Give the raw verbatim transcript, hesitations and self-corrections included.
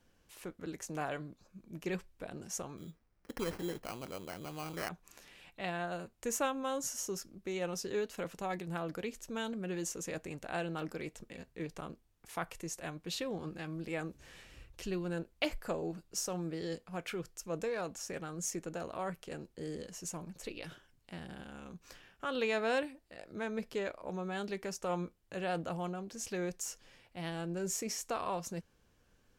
för liksom den här gruppen som beter sig lite annorlunda än de vanliga. Eh, tillsammans så beger de sig ut för att få tag i den här algoritmen, men det visar sig att det inte är en algoritm utan faktiskt en person, nämligen klonen Echo som vi har trott var död sedan Citadel-arken i säsong tre. Eh, han lever, med mycket om och men lyckas de rädda honom till slut. Eh, den sista avsnittet